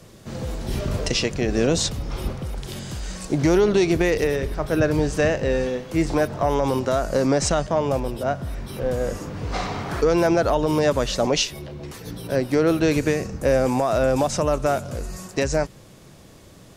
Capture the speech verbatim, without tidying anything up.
Teşekkür ediyoruz. Görüldüğü gibi e, kafelerimizde e, hizmet anlamında, e, mesafe anlamında e, önlemler alınmaya başlamış. E, görüldüğü gibi e, ma, e, masalarda dezenfektan